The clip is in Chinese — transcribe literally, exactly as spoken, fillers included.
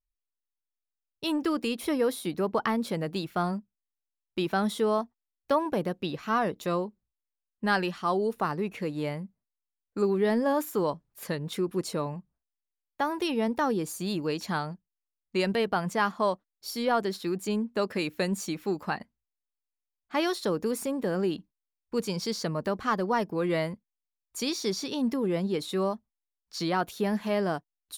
印度的确有许多不安全的地方，比方说东北的比哈尔州，那里毫无法律可言，掳人勒索层出不穷，当地人倒也习以为常，连被绑架后需要的赎金都可以分期付款。还有首都新德里，不仅是什么都怕的外国人，即使是印度人也说，只要天黑了，